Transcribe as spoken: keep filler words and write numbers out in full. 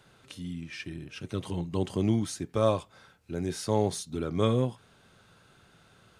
qui, chez chacun d'entre nous, sépare la naissance de la mort.